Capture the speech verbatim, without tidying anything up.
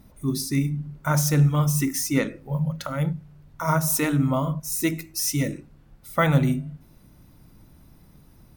You say harcèlement sexuel. One more time. Harcèlement sexuel. Finally,